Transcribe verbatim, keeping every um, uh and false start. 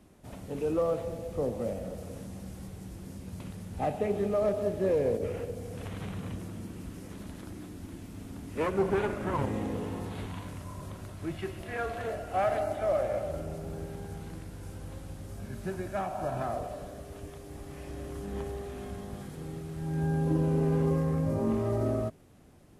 in the Lord's program. I think the Lord deserves every bit of praise. We should fill the auditorium, the Pacific Opera House.